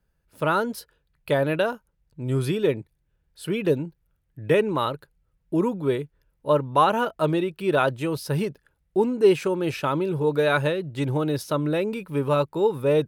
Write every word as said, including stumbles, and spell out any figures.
France, Canada, New Zealand, Sweden, Denmark, Uruguay और बारह अमेरिकी राज्यों सहित उन देशों में शामिल हो गया है जिन्होंने समलैंगिक विवाह को वैध